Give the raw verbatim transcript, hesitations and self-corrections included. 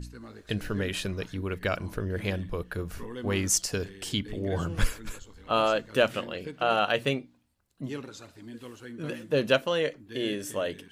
information that you would have gotten from your handbook of ways to keep warm. uh, definitely. Uh, I think th- there definitely is like